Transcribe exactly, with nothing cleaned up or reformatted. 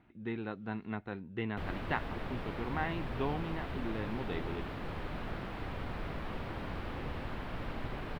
della denatalità, appunto, che ormai domina il modello del